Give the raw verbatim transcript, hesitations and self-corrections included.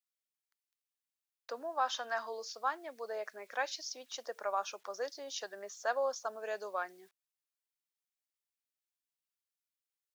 Тому ваше неголосування буде якнайкраще свідчити про вашу позицію щодо місцевого самоврядування.